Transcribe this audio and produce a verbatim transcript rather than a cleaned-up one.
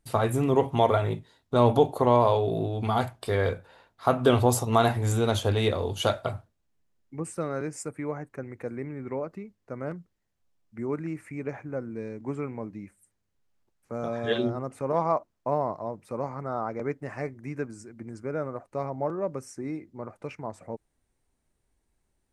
فعايزين نروح مرة يعني. لو بكرة أو معاك آه، حد نتواصل معاه نحجز لنا شاليه أو شقة. بص انا لسه في واحد كان مكلمني دلوقتي، تمام، بيقول لي في رحله لجزر المالديف. حلو. فانا بصراحه اه اه بصراحه انا عجبتني حاجه جديده بز- بالنسبه لي. انا رحتها مره بس ايه، ما رحتش مع صحابي.